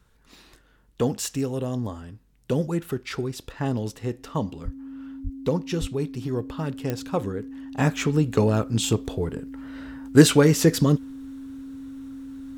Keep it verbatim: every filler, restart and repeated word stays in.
Don't steal it online. Don't wait for choice panels to hit Tumblr. Don't just wait to hear a podcast cover it. Actually go out and support it. This way, six months